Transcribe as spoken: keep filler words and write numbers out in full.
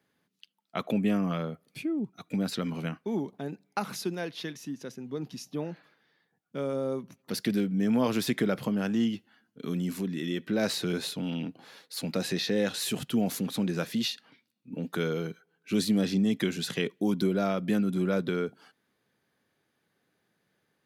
À combien, euh, à combien cela me revient? Oh, un Arsenal-Chelsea, ça c'est une bonne question. Euh... Parce que de mémoire, je sais que la Première Ligue, au niveau des les places, sont, sont assez chères, surtout en fonction des affiches. Donc, euh, j'ose imaginer que je serais au-delà, bien au-delà de...